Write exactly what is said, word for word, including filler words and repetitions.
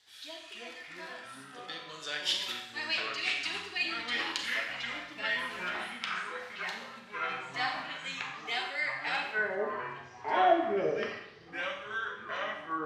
Get the across. The big ones actually. Wait, wait, do it, do it the way you were doing. Do it the way you were doing. Yeah. Definitely never, ever. Ever.